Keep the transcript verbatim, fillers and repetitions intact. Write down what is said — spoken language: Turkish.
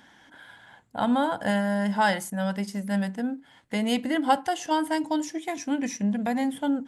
Ama e, hayır, sinemada hiç izlemedim. Deneyebilirim. Hatta şu an sen konuşurken şunu düşündüm. Ben en son